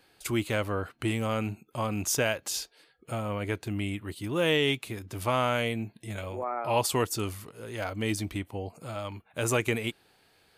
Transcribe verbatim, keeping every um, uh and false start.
week ever being on, on set. Um, I got to meet Ricky Lake, Divine, you know, wow. all sorts of, uh, yeah, amazing people. Um, as like an eight